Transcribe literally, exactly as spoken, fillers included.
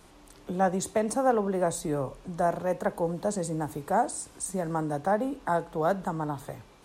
La dispensa de l'obligació de retre comptes és ineficaç si el mandatari ha actuat de mala fe.